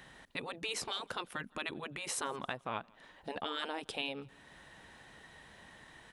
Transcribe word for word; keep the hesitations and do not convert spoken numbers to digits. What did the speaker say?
It would be small comfort, but it would be some, I thought, and on I came.